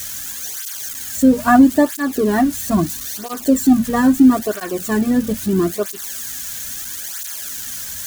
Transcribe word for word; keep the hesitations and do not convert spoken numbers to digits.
Su hábitat natural son bosques templados y matorrales áridos de clima tropical.